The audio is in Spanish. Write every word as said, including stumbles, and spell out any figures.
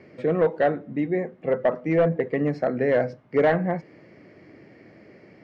La población local vive repartida en pequeñas aldeas, granjas